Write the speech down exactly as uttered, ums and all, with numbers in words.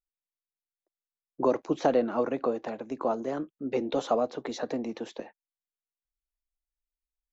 Gorputzaren aurreko eta erdiko aldean bentosa batzuk izaten dituzte.